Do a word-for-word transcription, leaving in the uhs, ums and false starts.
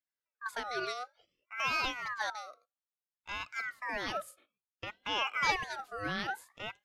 Saya pilih I menjadi influence, I influence